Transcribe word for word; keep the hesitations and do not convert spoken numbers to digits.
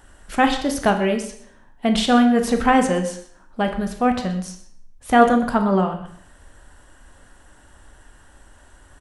fresh discoveries, and showing that surprises, like misfortunes, seldom come alone.